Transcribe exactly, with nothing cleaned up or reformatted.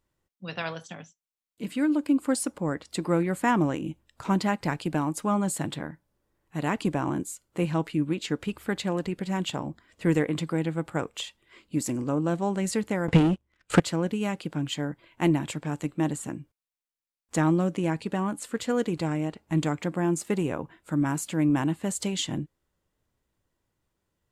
with our listeners. If you're looking for support to grow your family, contact AccuBalance Wellness Center. At AccuBalance, they help you reach your peak fertility potential through their integrative approach, using low-level laser therapy, fertility acupuncture, and naturopathic medicine. Download the AccuBalance Fertility Diet and Doctor Brown's video for mastering manifestation